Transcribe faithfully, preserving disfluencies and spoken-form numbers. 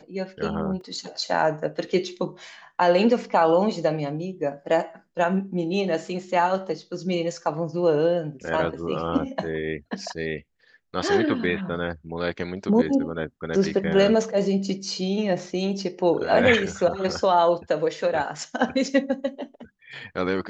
E eu fiquei Aham. muito chateada, porque, tipo, além de eu ficar longe da minha amiga, pra, pra menina, assim, ser alta, tipo, os meninos ficavam zoando, Era sabe, do. assim. Ah, sei, sei. Nossa, é muito besta, né? Moleque é muito besta quando é, quando é Dos pequeno. problemas que a gente tinha, assim, tipo, olha É. isso, olha, eu sou alta, vou chorar, sabe? Eu lembro